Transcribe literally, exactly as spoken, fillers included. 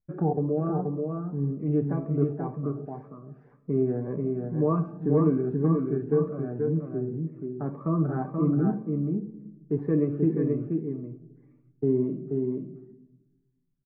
pour moi, pour moi une étape une de étape de croissance. Et, euh, et euh, moi, si tu veux, le leçon que je donne à la vie, c'est apprendre à aimer, aimer et se laisser, se laisser aimer. Et, et